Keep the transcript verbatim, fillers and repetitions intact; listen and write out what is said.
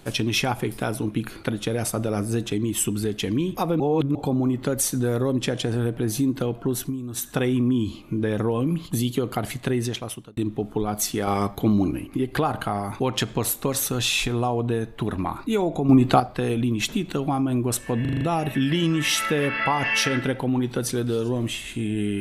ce ne și afectează un pic trecerea asta de la zece mii sub zece mii. Avem o comunități de romi, ceea ce reprezintă plus minus trei mii de romi. Zic eu că ar fi treizeci la sută din populația comunei. E clar ca orice păstor să-și laude turma. E o comunitate liniștită, oameni gospodari, liniște, pace între comunitățile de romi și